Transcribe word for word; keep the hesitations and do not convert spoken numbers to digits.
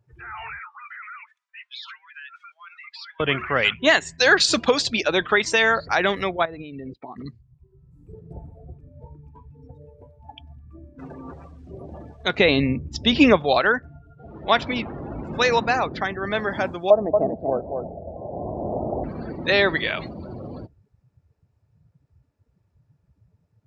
Exploding crate. Yes, there's supposed to be other crates there. I don't know why the game didn't spawn them. Okay, and speaking of water, watch me flail about trying to remember how the water mechanics work. There we go.